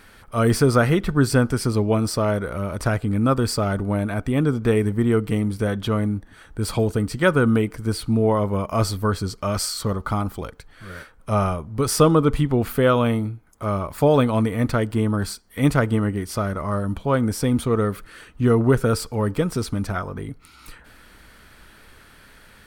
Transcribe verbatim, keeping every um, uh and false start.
Uh, he says, I hate to present this as a one side uh, attacking another side when at the end of the day, the video games that join this whole thing together make this more of a us versus us sort of conflict. Right. Uh, but some of the people failing, uh, falling on the anti-gamers, anti-Gamergate side are employing the same sort of you're with us or against us mentality.